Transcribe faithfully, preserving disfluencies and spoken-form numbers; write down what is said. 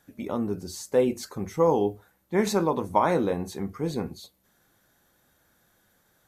be under the state's control, there's a lot of violence in prisons.